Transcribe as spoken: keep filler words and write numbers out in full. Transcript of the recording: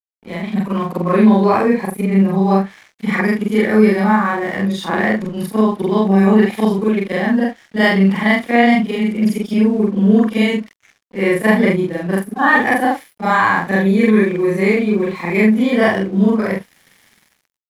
يعني إحنا كنا مكبّرين الموضوع أوي وحاسين إن هو في حاجات كتير أوي يا جماعة على مش على قد مستوى الطلاب وهيقعدوا يحفظوا كل الكلام ده، لأ الامتحانات فعلًا كانت إم سي كيو والأمور كانت آآ سهلة جدًا، بس مع الأسف مع التغيير الوزاري والحاجات دي لأ الأمور بقت